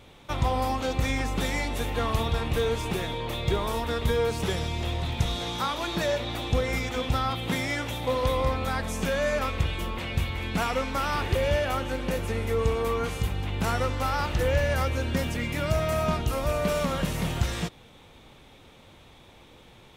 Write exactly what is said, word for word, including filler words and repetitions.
All of these things I don't understand, don't understand. I would let the weight of my fear fall like sand out of my hands and into yours, out of my hands and into yours.